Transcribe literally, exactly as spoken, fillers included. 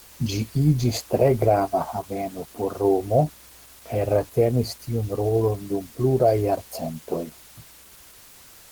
Ĝi iĝis tre grava haveno por Romo kaj retenis tiun rolon dum pluraj jarcentoj.